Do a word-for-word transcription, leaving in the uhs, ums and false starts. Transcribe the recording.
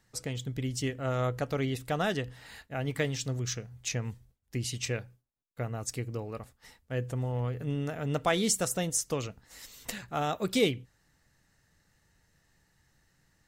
конечно, перейти, которые есть в Канаде, они, конечно, выше, чем тысяча канадских долларов. Поэтому на поесть останется тоже. Окей.